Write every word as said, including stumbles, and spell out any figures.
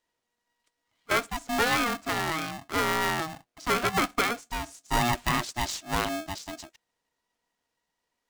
Fastest mile time. Um, so I have my fastest. So your fastest run distance.